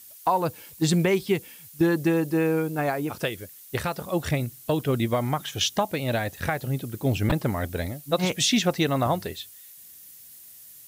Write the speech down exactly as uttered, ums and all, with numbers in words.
alle... Dus een beetje de... de, de nou ja, je... Wacht even. Je gaat toch ook geen auto die waar Max Verstappen in rijdt, ga je toch niet op de consumentenmarkt brengen? Dat nee. is precies wat hier aan de hand is.